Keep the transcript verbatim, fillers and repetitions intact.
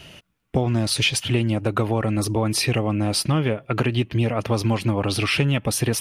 Полное осуществление договора на сбалансированной основе оградит мир от возможного разрушения посредством